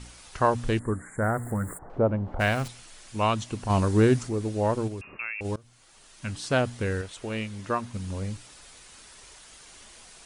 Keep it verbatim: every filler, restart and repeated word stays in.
tar-papered shack went scudding past, lodged upon a ridge where the water was lower, and sat there swaying drunkenly.